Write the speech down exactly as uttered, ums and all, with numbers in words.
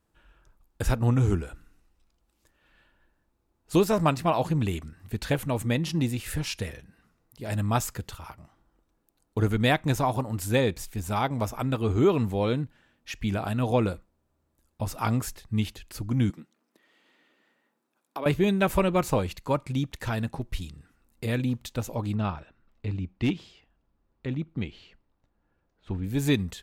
Es hat nur eine Hülle. So ist das manchmal auch im Leben. Wir treffen auf Menschen, die sich verstellen, die eine Maske tragen. Oder wir merken es auch an uns selbst. Wir sagen, was andere hören wollen, spiele eine Rolle. Aus Angst, nicht zu genügen. Aber ich bin davon überzeugt, Gott liebt keine Kopien. Er liebt das Original. Er liebt dich, er liebt mich. So wie wir sind,